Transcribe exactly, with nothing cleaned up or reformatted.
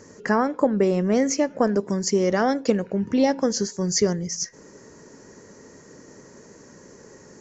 criticaban con vehemencia cuando consideraban que no cumplía con sus funciones.